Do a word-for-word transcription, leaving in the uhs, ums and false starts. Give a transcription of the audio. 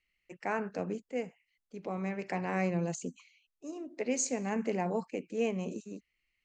de canto, ¿viste? Tipo American Idol, así. Impresionante la voz que tiene y